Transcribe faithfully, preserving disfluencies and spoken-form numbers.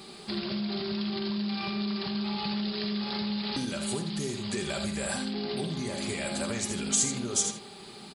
La fuente de la vida. Un viaje a través de los siglos